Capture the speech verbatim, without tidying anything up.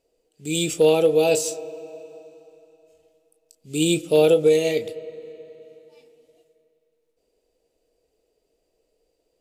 B for bus. B for bed.